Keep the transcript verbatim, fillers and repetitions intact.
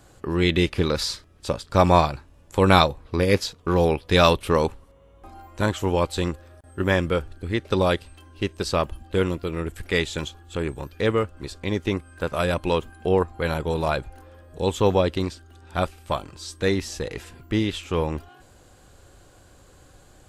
ridiculous. Just come on. For now, let's roll the outro. Thanks for watching. Remember to hit the like, hit the sub, turn on the notifications so you won't ever miss anything that I upload or when I go live. Also Vikings, have fun, stay safe, be strong.